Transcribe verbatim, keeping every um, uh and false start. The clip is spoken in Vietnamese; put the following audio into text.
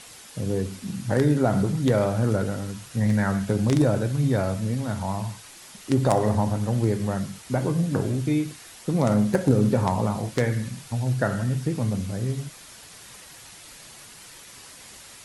phải làm đúng giờ hay là ngày nào từ mấy giờ đến mấy giờ, miễn là họ yêu cầu là hoàn thành công việc và đáp ứng đủ cái đúng là chất lượng cho họ là ok, không không cần nhất thiết là mình phải